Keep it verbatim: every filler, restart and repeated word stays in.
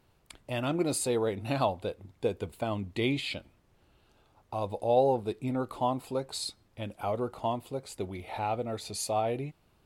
And I'm going to say right now that, that the foundation of all of the inner conflicts and outer conflicts that we have in our society